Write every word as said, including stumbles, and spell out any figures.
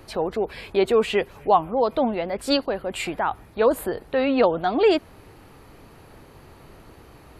求助，也就是网络动员的机会和渠道。由此，对于有能力